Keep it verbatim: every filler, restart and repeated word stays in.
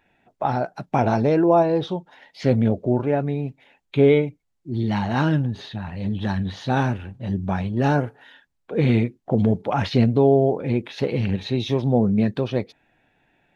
Pa- paralelo a eso, se me ocurre a mí que la danza, el danzar, el bailar, eh, como haciendo ex- ejercicios, movimientos